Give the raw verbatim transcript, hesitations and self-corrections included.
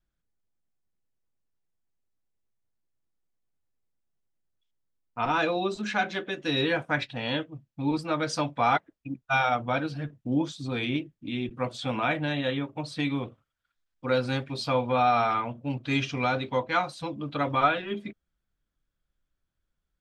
Ah, eu uso o chat G P T já faz tempo. Eu uso na versão paga, que dá vários recursos aí e profissionais, né? E aí eu consigo, por exemplo, salvar um contexto lá de qualquer assunto do trabalho e